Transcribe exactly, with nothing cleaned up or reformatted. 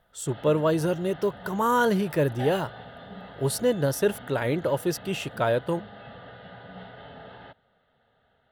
supervisor ने तो कमाल ही कर दिया, उसने न सिर्फ क्लाइंट ऑफ़िस की शिकायतों